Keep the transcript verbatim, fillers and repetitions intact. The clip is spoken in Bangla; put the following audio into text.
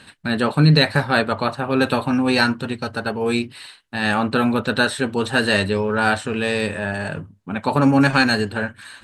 মানে যখনই দেখা হয় বা কথা হলে তখন ওই আন্তরিকতাটা বা ওই আহ, অন্তরঙ্গতাটা আসলে বোঝা যায় যে ওরা আসলে আহ, মানে কখনো মনে হয় না যে ধর